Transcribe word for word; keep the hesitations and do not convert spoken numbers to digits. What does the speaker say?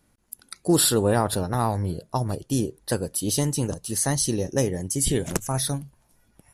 故事围绕着纳奥米·奥美蒂这个极先进的第三系列类人机器人发生。